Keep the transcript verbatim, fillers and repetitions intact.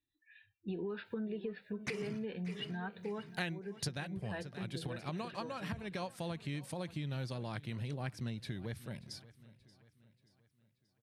Ihr ursprüngliches Fluggelände in Schnathorst. And to that point, I just want to, I'm not I'm not having a go at Follow Q. Follow Q knows I like him. He likes me too. We're friends.